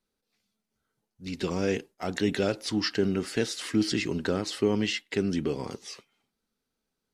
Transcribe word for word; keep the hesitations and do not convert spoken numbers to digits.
Die drei Aggregatzustände fest, flüssig und gasförmig kennen Sie bereits.